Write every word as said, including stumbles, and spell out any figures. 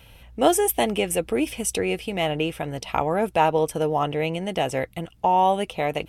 Moses then gives a brief history of humanity from the Tower of Babel to the wandering in the desert and all the care that